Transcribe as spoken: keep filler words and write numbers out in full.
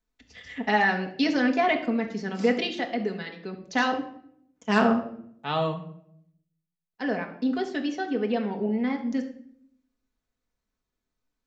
Ehm, io sono Chiara e con me ci sono Beatrice e Domenico. Ciao! Ciao. Ciao. Allora, in questo episodio vediamo un Ned